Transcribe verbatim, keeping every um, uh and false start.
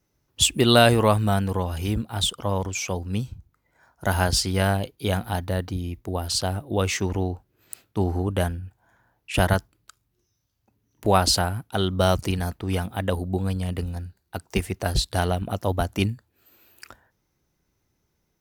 Bismillahirrahmanirrahim. Asrarus shaumi, rahasia yang ada di puasa, wa syurutuhu, dan syarat puasa, al-batinatu, yang ada hubungannya dengan aktivitas dalam atau batin.